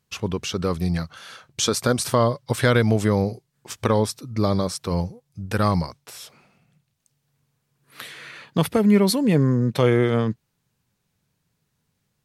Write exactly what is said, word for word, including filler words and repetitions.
Szło do przedawnienia przestępstwa. Ofiary mówią wprost, dla nas to dramat. No w pełni rozumiem to,